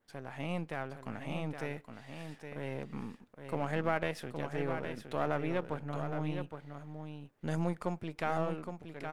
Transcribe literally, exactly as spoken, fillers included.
O sea, la gente, hablas con la gente, con la gente. Eh, como es el bar eso, ya te digo, eso, toda la vida pues no es muy, pues no es muy, no es muy complicado, no es muy complicado